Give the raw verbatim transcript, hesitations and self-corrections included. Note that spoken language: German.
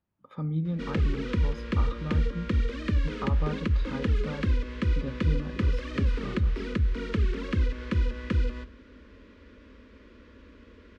familieneigenen Schloss Achleiten und arbeitet Teilzeit in der Firma ihres Großvaters.